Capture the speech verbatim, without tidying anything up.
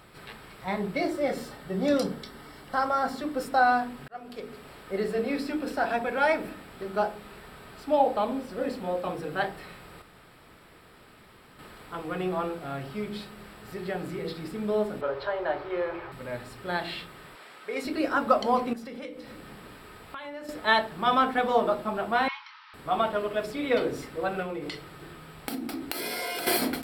And this is the new Tama Superstar drum kit. It is the new Superstar Hyperdrive. You've got small thumbs, very small thumbs in fact. I'm running on a huge Zildjian Z H D cymbals. I've got a China here, I've got a splash. Basically, I've got more things to hit. Find us at mama travel dot com dot my, Mama Treble Clef Studios, the one and only.